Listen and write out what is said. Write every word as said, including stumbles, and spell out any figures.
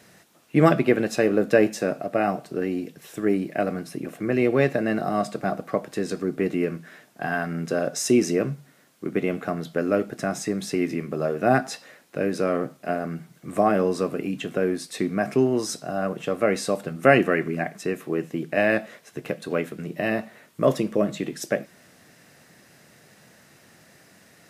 You might be given a table of data about the three elements that you're familiar with and then asked about the properties of rubidium and uh, cesium. Rubidium comes below potassium, cesium below that. Those are um, vials of each of those two metals, uh, which are very soft and very, very reactive with the air, so they're kept away from the air. Melting points you'd expect